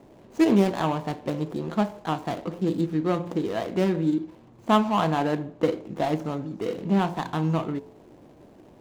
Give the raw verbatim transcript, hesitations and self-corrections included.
so in the end I was like panicking cause I was like okay if we go and play right then we somehow or another that guy is gonna be there then I was like I'm not ready